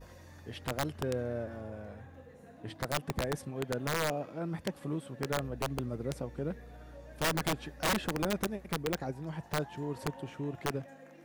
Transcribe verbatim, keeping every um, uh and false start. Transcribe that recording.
اشتغلت اشتغلت كاسمه ايه ده اللي هو انا محتاج فلوس وكده جنب المدرسه وكده، فما كانتش اي شغلانه تانية كان بيقول لك عايزين واحد ثلاث شهور ست شهور كده.